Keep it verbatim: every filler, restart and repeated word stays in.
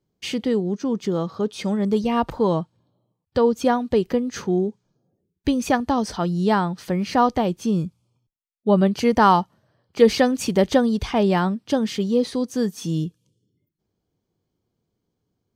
是对无助者和穷人的压迫，都将被根除，并像稻草一样焚烧殆尽。我们知道，这升起的正义太阳正是耶稣自己。